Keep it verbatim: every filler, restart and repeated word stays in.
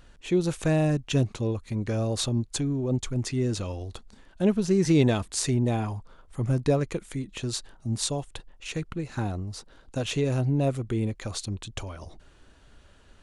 She was a fair, gentle-looking girl, some two and twenty years old, and it was easy enough to see now, from her delicate features and soft, shapely hands, that she had never been accustomed to toil.